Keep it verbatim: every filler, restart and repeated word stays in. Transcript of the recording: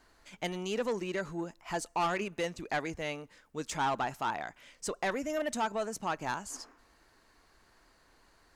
and in need of a leader who has already been through everything with trial by fire. So everything I'm going to talk about in this podcast